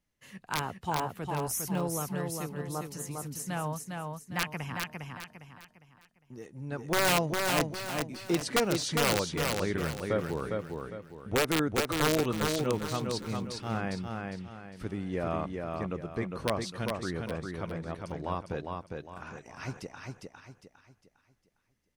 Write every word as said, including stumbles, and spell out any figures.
uh, Paul, uh, for Paul, those for snow those lovers snow who would love to see some snow. snow. Not going to happen. Not going to happen. Not going to happen. No, well, well, well I, it's going to snow again snow later in February. February. Whether the cold and the snow comes in time for the uh, you know the big cross country event coming up to Loppet, I, I, I, I, I